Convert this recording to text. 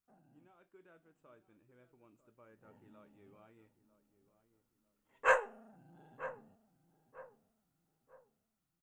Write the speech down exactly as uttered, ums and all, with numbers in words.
You're not a good advertisement, whoever wants to buy a doggy like you, are you?